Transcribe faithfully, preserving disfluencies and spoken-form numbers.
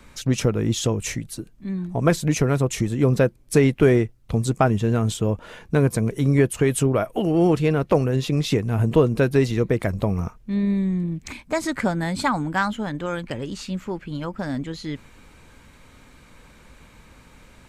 Richard 的一首曲子。嗯，哦 Max Richter 那首曲子用在这一对同志伴侣身上的时候，那个整个音乐吹出来，哦天哪，动人心弦啊！很多人在这一集就被感动了。嗯，但是可能像我们刚刚说，很多人给了一星负评，有可能就是